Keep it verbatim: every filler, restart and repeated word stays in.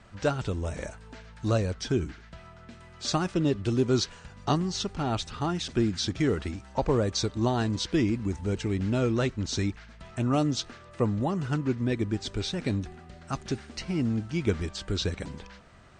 Data layer, Layer two. CipherNet delivers unsurpassed high-speed security, operates at line speed with virtually no latency, and runs from one hundred megabits per second up to ten gigabits per second.